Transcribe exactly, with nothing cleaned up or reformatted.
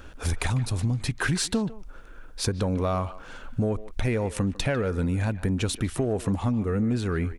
"The Count of Monte Cristo?" said Danglars, more pale from terror than he had been just before from hunger and misery.